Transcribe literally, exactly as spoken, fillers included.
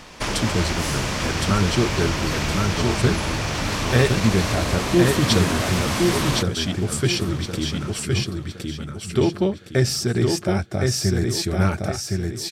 Tutto del e diventata ufficialmente, officially became, officially became, dopo essere stata selezionata, selezionata